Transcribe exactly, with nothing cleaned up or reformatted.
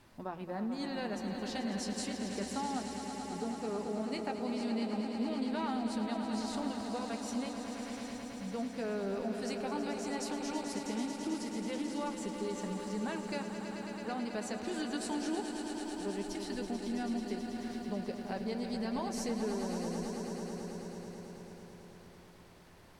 On va arriver à mille la semaine prochaine, et ainsi de suite, mille quatre cents. Donc euh, on est approvisionné. Donc nous on y va, hein, on se met en position de pouvoir vacciner. Donc euh, on faisait quarante vaccinations le jour, c'était rien du tout, c'était dérisoire, c'était, ça nous faisait mal au cœur. Là on est passé à plus de deux cents jours, l'objectif c'est de continuer à monter. Donc ah, bien évidemment c'est de...